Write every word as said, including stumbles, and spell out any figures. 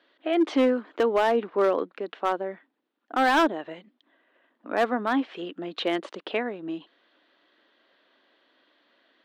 Into the wide world, good Father, or out of it, wherever my feet may chance to carry me.